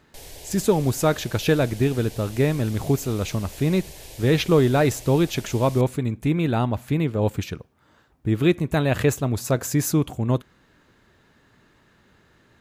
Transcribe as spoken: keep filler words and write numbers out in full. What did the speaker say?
סיסו הוא מושג שקשה להגדיר ולתרגם אל מחוץ ללשון הפינית, ויש לו עילה היסטורית שקשורה באופן אינטימי לעם הפיני והאופי שלו. בעברית ניתן לייחס למושג סיסו תכונות